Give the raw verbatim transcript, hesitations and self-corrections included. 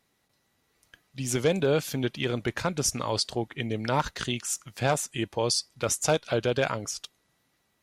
Diese Wende findet ihren bekanntesten Ausdruck in dem Nachkriegs-Versepos "Das Zeitalter der Angst".